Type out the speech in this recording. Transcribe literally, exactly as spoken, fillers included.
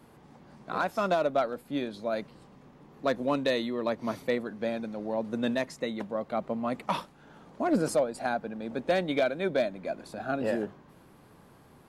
Now, I found out about Refused, like, like one day you were like my favorite band in the world, then the next day you broke up. I'm like, oh, why does this always happen to me? But then you got a new band together, so how did yeah. you...